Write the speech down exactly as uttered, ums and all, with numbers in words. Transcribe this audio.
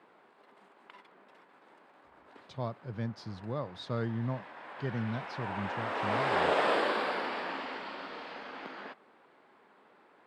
type events as well. So you're not getting that sort of interaction either.